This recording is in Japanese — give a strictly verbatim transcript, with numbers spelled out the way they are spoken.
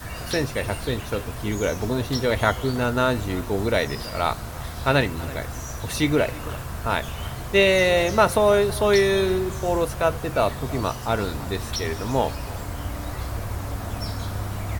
センチかひゃくセンチちょっと切るぐらい、僕の身長がひゃくななじゅうごぐらいでしたから、かなり短いです。腰ぐらい。はい。で、まあそういう、そういうポールを使ってた時もあるんですけれども、